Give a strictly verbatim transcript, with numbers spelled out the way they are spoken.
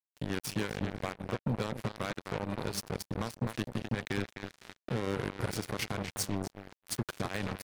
die jetzt hier in Baden-Württemberg verbreitet worden ist, dass die Maskenpflicht nicht mehr gilt, äh, das ist wahrscheinlich zu, zu klein und